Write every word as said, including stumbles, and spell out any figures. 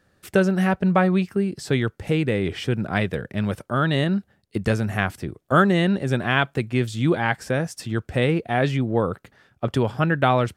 doesn't happen bi-weekly, so your payday shouldn't either. And with EarnIn, it doesn't have to. EarnIn is an app that gives you access to your pay as you work, up to one hundred dollars